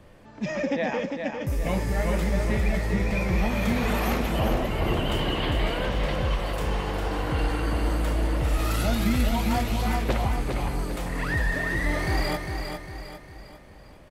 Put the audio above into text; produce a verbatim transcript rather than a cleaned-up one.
Yeah, yeah, yeah. One